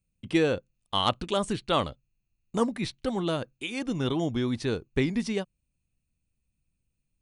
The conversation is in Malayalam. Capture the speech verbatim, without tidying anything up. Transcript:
എനിക്ക് ആർട്ട് ക്ലാസ് ഇഷ്ടാണ്. നമുക്ക് ഇഷ്ടമുള്ള ഏത് നിറവും ഉപയോഗിച്ച് പെയിന്റ് ചെയ്യാം.